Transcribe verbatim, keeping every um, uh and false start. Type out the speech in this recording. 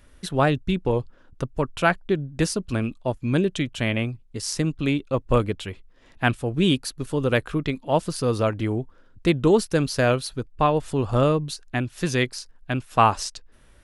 These wild people, the protracted discipline of military training is simply a purgatory. And for weeks before the recruiting officers are due, they dose themselves with powerful herbs and physics and fast.